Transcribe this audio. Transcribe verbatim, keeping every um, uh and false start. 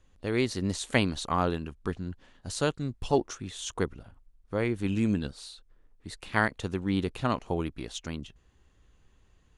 There is in this famous island of Britain a certain paltry scribbler, very voluminous, whose character the reader cannot wholly be a stranger.